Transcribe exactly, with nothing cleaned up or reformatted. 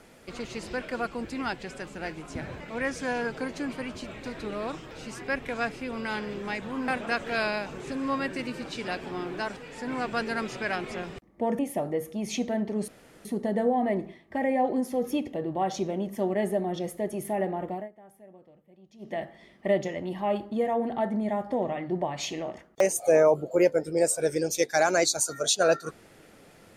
Și sper că va continua această tradiție. Urez Crăciun fericit tuturor și sper că va fi un an mai bun, dar dacă sunt momente dificile acum, dar să nu abandonăm speranța. Porții s-au deschis și pentru sute de oameni care i-au însoțit pe dubașii veniți să ureze majestății sale Margareta sărbători fericite. Regele Mihai era un admirator al dubașilor. Este o bucurie pentru mine să revin în fiecare an aici la Săvârșini alături